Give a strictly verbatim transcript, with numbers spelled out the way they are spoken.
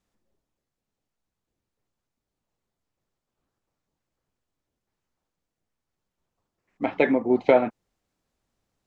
محتاج مجهود فعلا.